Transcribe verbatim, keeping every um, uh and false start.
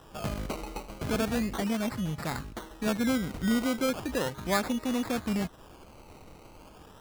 여러분 안녕하십니까? 여기는 미국의 수도 워싱턴에서 보내